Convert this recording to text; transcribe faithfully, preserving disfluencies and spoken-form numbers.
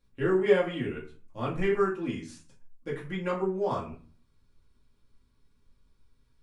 Here we have a unit, on paper at least, that could be number one